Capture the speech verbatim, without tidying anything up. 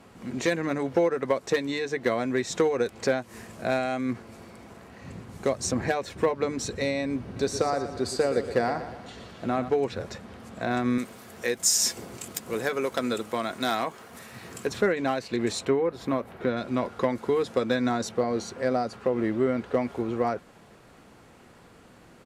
gentleman who bought it about ten years ago and restored it uh, um, got some health problems and decided to sell the car, and I bought it. Um, it's, we'll have a look under the bonnet now. It's very nicely restored. It's not uh, not concours, but then I suppose Ellard's probably weren't concours right